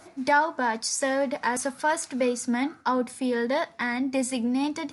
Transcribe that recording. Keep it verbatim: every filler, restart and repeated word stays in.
Dowbach served as a first baseman, outfielder, and designated